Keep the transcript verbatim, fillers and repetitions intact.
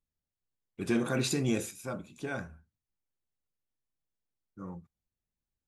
Eu treino calistenia, você sabe o que que é? Não.